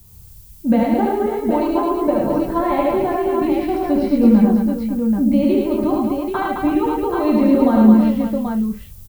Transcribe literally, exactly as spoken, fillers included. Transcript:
ব্যাঙ্গালোরের পরিবহন ব্যবস্থা একেবারে বিশ্বস্ত ছিল না, দেরি হতো আর বিরক্ত হয়ে যেত মানুষ।